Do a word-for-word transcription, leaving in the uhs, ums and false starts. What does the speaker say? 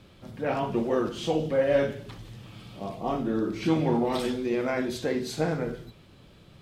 down to where it's so bad uh, under Schumer running the United States Senate